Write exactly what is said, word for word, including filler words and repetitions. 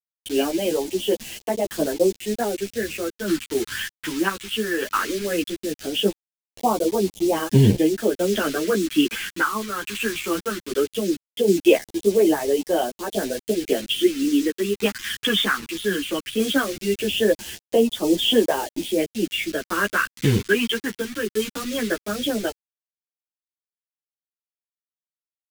主要内容就是大家可能都知道，就是说政府主要就是啊，因为就是城市化的问题啊，嗯、人口增长的问题，然后呢，就是说政府的重重点，就是未来的一个发展的重点是移民的这一边，就想就是说偏向于就是非城市的一些地区的发展，嗯，所以就是针对这一方面的方向的。